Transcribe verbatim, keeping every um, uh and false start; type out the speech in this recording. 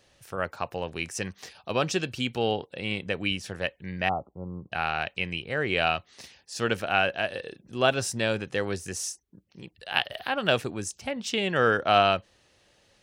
for a couple of weeks, and a bunch of the people that we sort of met in uh, in the area sort of uh, uh, let us know that there was this, I, I don't know if it was tension or uh,